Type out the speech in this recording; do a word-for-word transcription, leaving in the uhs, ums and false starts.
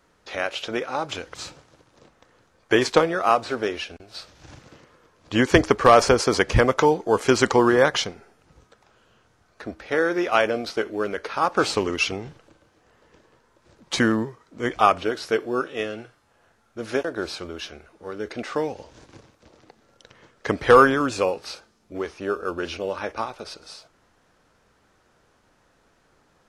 attached to the objects. Based on your observations, do you think the process is a chemical or physical reaction? Compare the items that were in the copper solution to the objects that were in the vinegar solution or the control. Compare your results with your original hypothesis.